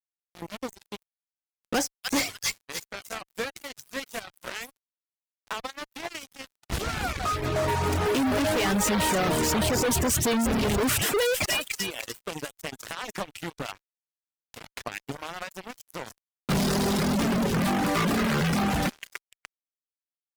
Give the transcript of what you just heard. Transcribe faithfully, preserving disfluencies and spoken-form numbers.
Was? Ich bin auch wirklich sicher, Frank. Aber natürlich... Inwiefern sicher? Sicher, dass das Ding in die Luft fliegt? Hier ist unser Zentralcomputer. Das war normalerweise nicht so.